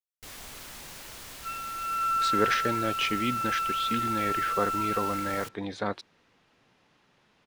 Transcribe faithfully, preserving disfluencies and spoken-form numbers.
Совершенно очевидно, что сильная реформированная организация